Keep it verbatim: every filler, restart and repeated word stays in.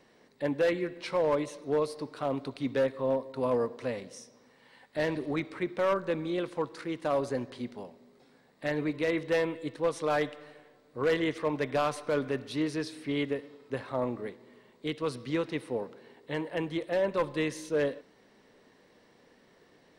And their choice was to come to Quebeco, to our place. And we prepared the meal for three thousand people. And we gave them, it was like really from the gospel that Jesus fed the hungry. It was beautiful. And at the end of this uh,